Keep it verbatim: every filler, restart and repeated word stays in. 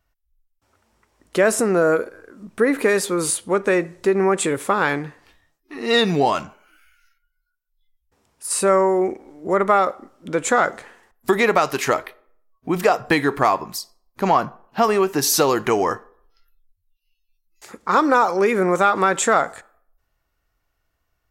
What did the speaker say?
Guessing the briefcase was what they didn't want you to find. In one. So, what about the truck? Forget about the truck. We've got bigger problems. Come on, help me with this cellar door. I'm not leaving without my truck.